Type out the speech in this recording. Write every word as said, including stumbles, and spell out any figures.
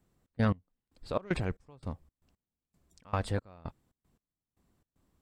그냥 썰을 잘 풀어서 아 제가